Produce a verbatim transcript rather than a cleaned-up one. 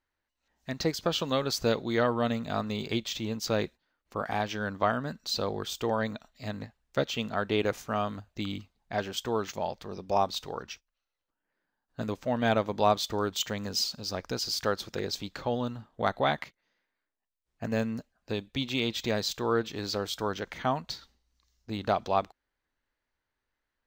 And take special notice that we are running on the H T Insight for Azure environment, so we're storing and fetching our data from the Azure Storage Vault or the blob storage. And the format of a blob storage string is, is like this. It starts with A S V colon whack whack, and then the B G H D I storage is our storage account, the .blob.